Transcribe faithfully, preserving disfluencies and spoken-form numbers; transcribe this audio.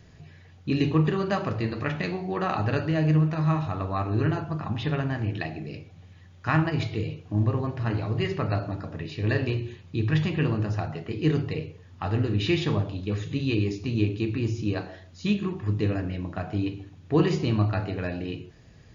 ಇಲ್ಲಿ ಕೊಟ್ಟಿರುವಂತಹ ಪ್ರತಿಯೊಂದು ಪ್ರಶ್ನೆಗೂ ಕೂಡ ಅದರದ್ದೇ ಆಗಿರುವಂತಹ ಹಲವಾರು ವಿವರಣಾತ್ಮಕ ಅಂಶಗಳನ್ನು ನೀಡಲಾಗಿದೆ. ಕಾರಣ ಇಷ್ಟೇ, ಮುಂಬರುವಂತಹ ಯಾವುದೇ ಸ್ಪರ್ಧಾತ್ಮಕ ಪರೀಕ್ಷೆಗಳಲ್ಲಿ ಈ ಪ್ರಶ್ನೆ ಕೇಳುವಂತಹ ಸಾಧ್ಯತೆ ಇರುತ್ತೆ. ಅದರಲ್ಲೂ ವಿಶೇಷವಾಗಿ F D A, S D A, K P S ಸಿಯ ಸಿ ಗ್ರೂಪ್ ಹುದ್ದೆಗಳ ನೇಮಕಾತಿ, ಪೊಲೀಸ್ ನೇಮಕಾತಿಗಳಲ್ಲಿ